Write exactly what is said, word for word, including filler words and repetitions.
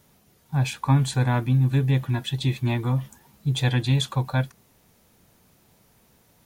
"Aż w końcu rabin wybiegł naprzeciw niego i czarodziejską kartkę